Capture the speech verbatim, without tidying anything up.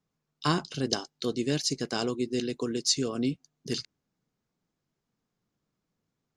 Ha redatto diversi cataloghi delle collezioni del